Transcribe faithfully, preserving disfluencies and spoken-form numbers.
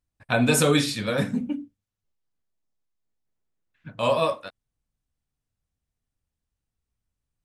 هندسه وش فاهم. اه اه.